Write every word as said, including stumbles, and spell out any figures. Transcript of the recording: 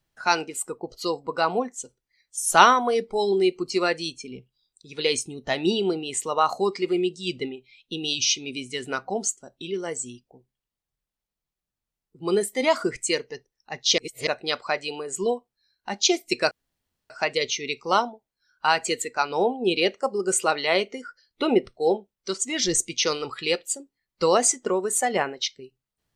Хангельско-купцов-богомольцев самые полные путеводители, являясь неутомимыми и словоохотливыми гидами, имеющими везде знакомство или лазейку. В монастырях их терпят отчасти как необходимое зло, отчасти как ходячую рекламу, а отец-эконом нередко благословляет их то метком, то свежеиспеченным хлебцем, то осетровой соляночкой.